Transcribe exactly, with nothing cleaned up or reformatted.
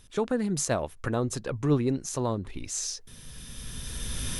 Chopin himself pronounced it a brilliant salon piece.